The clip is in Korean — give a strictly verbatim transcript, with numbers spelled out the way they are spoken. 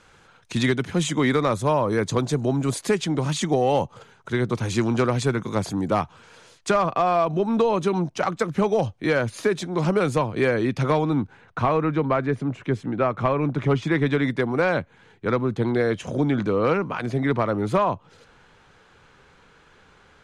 기지개도 펴시고 일어나서 예, 전체 몸 좀 스트레칭도 하시고 그렇게 또 다시 운전을 하셔야 될 것 같습니다. 자, 아, 몸도 좀 쫙쫙 펴고 예, 스트레칭도 하면서 예, 이 다가오는 가을을 좀 맞이했으면 좋겠습니다. 가을은 또 결실의 계절이기 때문에 여러분 댁내에 좋은 일들 많이 생기를 바라면서